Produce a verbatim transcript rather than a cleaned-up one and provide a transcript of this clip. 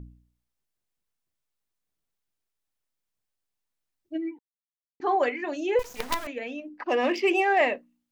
嗯，从我这种一喜欢的原因，可能是因为